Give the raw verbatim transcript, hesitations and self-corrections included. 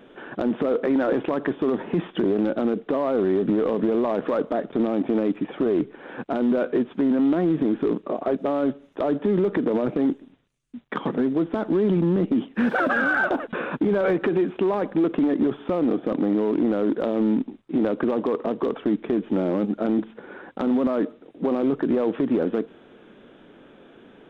And so, you know, it's like a sort of history and a, and a diary of your of your life right back to nineteen eighty-three. And uh, it's been amazing. Sort of, I, I I do look at them. I think, God, was that really me? You know, because it's like looking at your son or something, or you know, um, you know, because I've got I've got three kids now, and and and when I when I look at the old videos, I